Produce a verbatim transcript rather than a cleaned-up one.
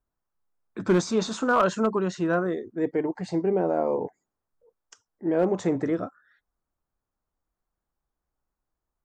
Pero sí, eso es una, es una curiosidad de, de Perú que siempre me ha dado, me ha dado mucha intriga.